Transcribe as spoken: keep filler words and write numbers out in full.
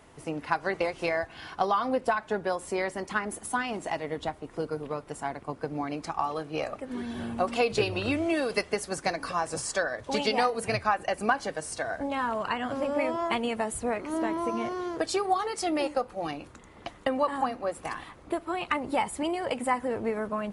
cover. They're here along with Doctor Bill Sears and Times Science editor Jeffrey Kluger, who wrote this article. Good morning to all of you. Good morning. Okay, Jamie, you knew that this was going to cause a stir. Did you yeah. know it was going to cause as much of a stir? No, I don't think we, any of us were expecting it. But you wanted to make a point. And what um, point was that? The point, um, yes, we knew exactly what we were going